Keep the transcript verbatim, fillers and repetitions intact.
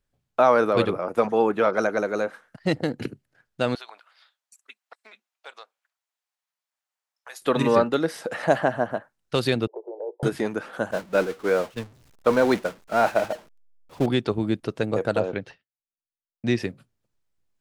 Ah, verdad, Voy yo. verdad. Tampoco yo, acá, acá, acá. Dame un segundo. Perdón. Dice, Estornudándoles. tosiendo, tosiendo. Lo siento. Dale, cuidado. Sí. Tome agüita. Juguito, juguito tengo acá en la Epa, frente. Dice.